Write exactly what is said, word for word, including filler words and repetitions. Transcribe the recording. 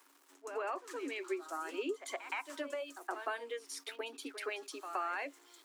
Welcome everybody to Activate Abundance twenty twenty-five